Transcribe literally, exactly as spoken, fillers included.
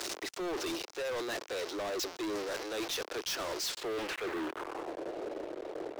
Before thee, there on that bed lies a being that nature perchance formed for thee.